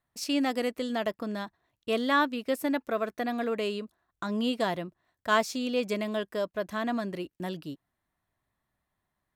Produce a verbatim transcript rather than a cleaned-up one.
കാശി നഗരത്തിൽ നടക്കുന്ന എല്ലാ വികസന പ്രവർത്തനങ്ങളുടെയും അംഗീകാരം കാശിയിലെ ജനങ്ങൾക്ക് പ്രധാനമന്ത്രി നൽകി.